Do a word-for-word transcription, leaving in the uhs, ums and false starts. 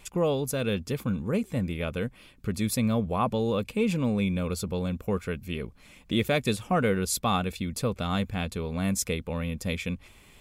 scrolls at a different rate than the other, producing a wobble occasionally noticeable in portrait view. The effect is harder to spot if you tilt the iPad to a landscape orientation.